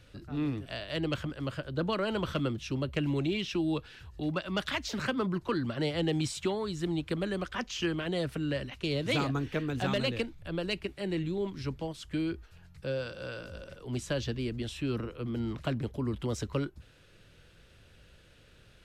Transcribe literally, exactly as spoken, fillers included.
انا ما خم... دابور انا ما خممتش وما كلمونيش و... وما قعدتش نخمم بالكل. معناها انا ميسيون يلزمني نكملها، ما قعدتش معناها في الحكايه هذه زعما نكمل زعما. اما لكن اما لكن انا اليوم جو بونس كو وميساج هذه بيان سور من قلبي نقولوا للتوانسه الكل،